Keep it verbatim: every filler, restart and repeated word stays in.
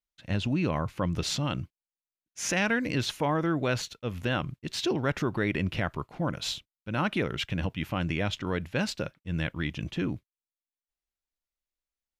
as we are from the sun. Saturn is farther west of them. It's still retrograde in Capricornus. Binoculars can help you find the asteroid Vesta in that region too.